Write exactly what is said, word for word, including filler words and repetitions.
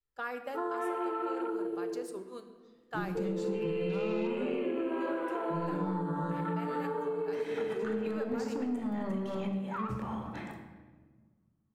कायद्यात आसा तो कर भरपाचें सोडून कायद्याची